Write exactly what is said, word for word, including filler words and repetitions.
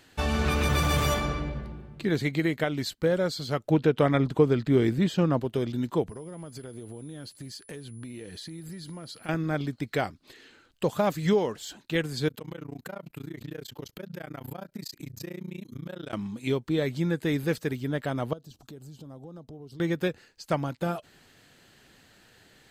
Κυρίες και κύριοι, καλησπέρα σας. Ακούτε το αναλυτικό δελτίο ειδήσεων από το ελληνικό πρόγραμμα της ραδιοφωνίας της ες μπι ες. Οι ειδήσεις μας αναλυτικά. Το Half Yours κέρδισε το Melbourne Cup του δύο χιλιάδες είκοσι πέντε αναβάτης η Jamie Melham, η οποία γίνεται η δεύτερη γυναίκα αναβάτης που κερδίζει τον αγώνα που, όπως λέγεται, σταματά